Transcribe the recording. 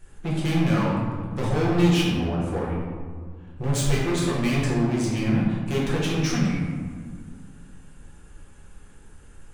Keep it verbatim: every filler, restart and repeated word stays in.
became known, the whole nation mourned for him. Newspapers from Maine to Louisiana gave touching tribute